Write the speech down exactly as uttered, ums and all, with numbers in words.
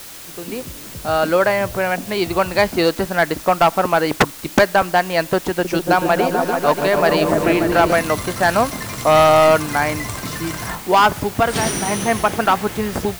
ఉంటుంది. లోడ్ అయిపోయిన వెంటనే ఇదిగోండి గైస్, ఇది వచ్చేసి నా డిస్కౌంట్ ఆఫర్. మరి ఇప్పుడు తిప్పేద్దాం దాన్ని, ఎంత వచ్చేదో చూద్దాం మరి. ఓకే, మరి ఫ్రీ డ్రాప్ అని నొక్కేసాను. నైన్ వా super guys, ninety nine percent of వచ్చింది. సూపర్